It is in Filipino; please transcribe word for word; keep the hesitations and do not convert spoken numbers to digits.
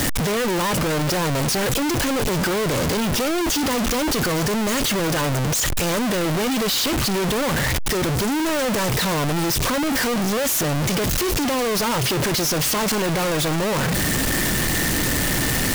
Their lab-grown diamonds are independently graded and guaranteed identical to natural diamonds, and they're ready to ship to your door. Go to Blue Nile dot com and use promo code LISTEN to get fifty dollars off your purchase of five hundred dollars or more.